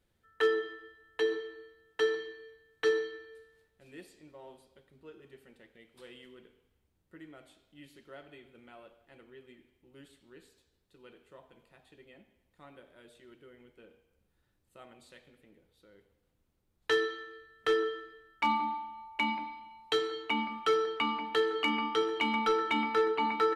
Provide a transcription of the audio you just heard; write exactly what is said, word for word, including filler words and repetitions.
And this involves a completely different technique where you would pretty much use the gravity of the mallet and a really loose wrist to let it drop and catch it again, kind of as you were doing with the thumb and second finger. So.